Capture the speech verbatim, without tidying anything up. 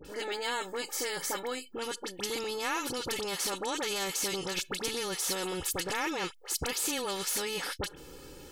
Для меня быть собой, ну вот для меня внутренняя свобода, я сегодня даже поделилась в своем инстаграме, спросила у своих